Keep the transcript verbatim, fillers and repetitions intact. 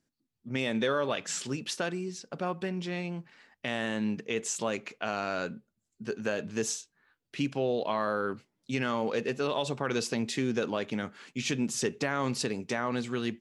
man, there are like sleep studies about binging, and it's like uh, th- that this people are, you know, it, it's also part of this thing too, that like, you know, you shouldn't sit down. Sitting down is really